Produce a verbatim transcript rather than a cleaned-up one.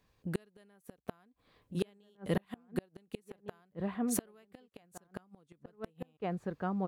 گردنہ سرطان یعنی رحم گردن کے سرطان رحم سروائیکل کینسر کا موجب بنتے ہیں کینسر کا